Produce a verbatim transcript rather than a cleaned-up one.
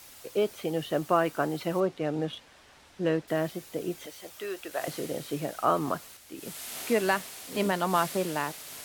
etsinyt sen paikan, niin se hoitaja myös löytää sitten itse sen tyytyväisyyden siihen ammattiin. Kyllä, nimenomaan sillä, että